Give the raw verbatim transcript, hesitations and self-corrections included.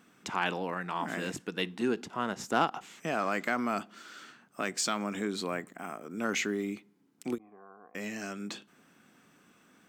title or an office, right. but they do a ton of stuff. Yeah, like I'm a like someone who's like a nursery leader and